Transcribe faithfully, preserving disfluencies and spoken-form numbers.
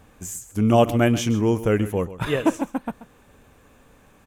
Do not mention Rule thirty-four. Yes.